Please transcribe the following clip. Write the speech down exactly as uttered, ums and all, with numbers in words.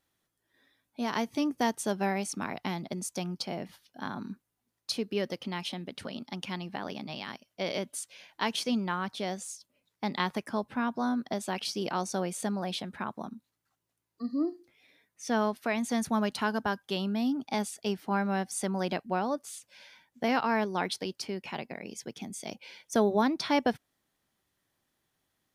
Yeah, I think that's a very smart and instinctive um, to build the connection between Uncanny Valley and A I. It's actually not just an ethical problem, it's actually also a simulation problem. Mm-hmm. So, for instance, when we talk about gaming as a form of simulated worlds, there are largely two categories we can say. So, one type of